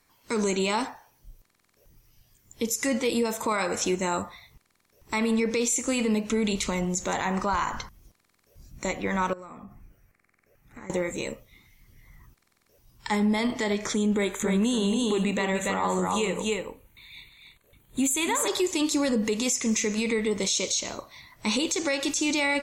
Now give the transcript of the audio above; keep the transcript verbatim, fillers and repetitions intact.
Or Lydia. It's good that you have Cora with you, though. I mean, you're basically the McBroody twins, but I'm glad that you're not alone. Either of you. I meant that a clean break for, me, for me would be better, would be better for all, for of, all you. of you. You say that like you think you were the biggest contributor to the shit show. I hate to break it to you, Derek,